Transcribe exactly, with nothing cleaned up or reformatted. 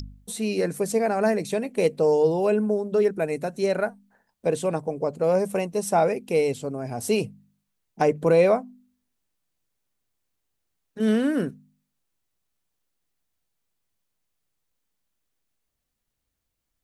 si él fuese ganado las elecciones, que todo el mundo y el planeta Tierra, personas con cuatro dedos de frente, sabe que eso no es así. Hay pruebas. Mm,